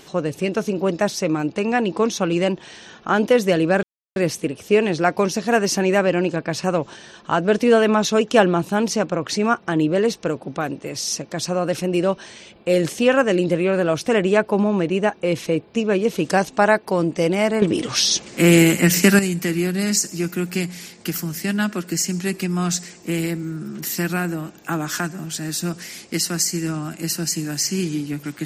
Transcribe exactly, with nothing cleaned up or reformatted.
de ciento cincuenta se mantengan y consoliden antes de aliviar restricciones. La consejera de Sanidad, Verónica Casado, ha advertido además hoy que Almazán se aproxima a niveles preocupantes. Casado ha defendido el cierre del interior de la hostelería como medida efectiva y eficaz para contener el virus. Eh, el cierre de interiores yo creo que, que funciona porque siempre que hemos eh, cerrado ha bajado. O sea, eso, eso ha sido, eso ha sido así y yo creo que